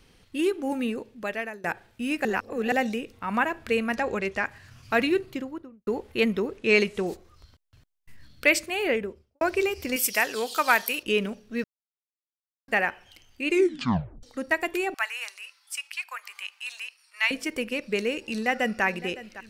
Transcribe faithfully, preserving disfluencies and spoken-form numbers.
ಈ ಭೂಮಿಯು ಬರಡಲ್ಲ, ಈಗಲ ಉಲಲಲ್ಲಿ ಅಮರ ಪ್ರೇಮದ ಹೊಡೆತ ಹರಿಯುತ್ತಿರುವುದುಂಟು ಎಂದು ಹೇಳಿತು. ಪ್ರಶ್ನೆ ಎರಡು. ಕೋಗಿಲೆ ತಿಳಿಸಿದ ಲೋಕವಾರ್ತೆ ಏನು? ಉತ್ತರ. ಇಡೀ ಕೃತಕತೆಯ ಬಲೆಯಲ್ಲಿ ಸಿಕ್ಕಿಕೊಂಡಿದೆ. ಇಲ್ಲಿ ನೈಜತೆಗೆ ಬೆಲೆ ಇಲ್ಲದಂತಾಗಿದೆ.